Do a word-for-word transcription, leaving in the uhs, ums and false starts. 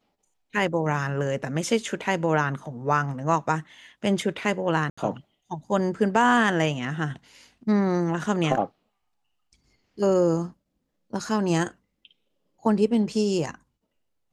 ไทยโบราณเลยแต่ไม่ใช่ชุดไทยโบราณของวังนึกออกปะเป็นชุดไทยโบราณของครับของคนพื้นบ้านอะไรอย่างเงี้ยค่ะอืมแล้วคราวเนี้ยครับเออแล้วคราวเนี้ยคนที่เป็นพี่อ่ะ